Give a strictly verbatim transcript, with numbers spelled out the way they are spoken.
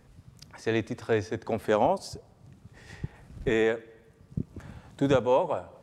C'est le titre de cette conférence. Et tout d'abord,